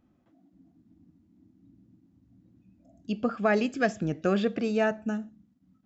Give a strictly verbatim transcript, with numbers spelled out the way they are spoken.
И похвалить вас мне тоже приятно.